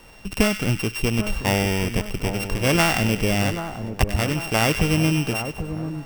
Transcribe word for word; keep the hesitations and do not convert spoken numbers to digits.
Und jetzt hier mit Frau Doktor Doris Kurella, eine der Abteilungsleiterinnen des